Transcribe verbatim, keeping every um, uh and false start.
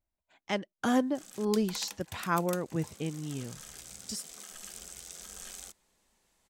and unleash the power within you. Just